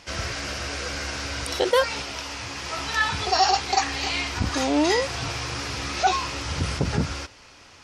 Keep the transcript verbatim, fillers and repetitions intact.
Sudah. Hmm?